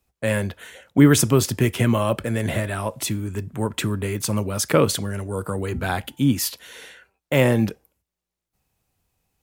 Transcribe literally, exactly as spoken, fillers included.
And we were supposed to pick him up and then head out to the Warped Tour dates on the West Coast. And we're going to work our way back east. And